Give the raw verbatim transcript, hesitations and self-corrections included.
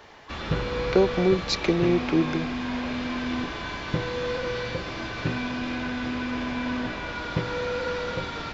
топ мультики на ютубе.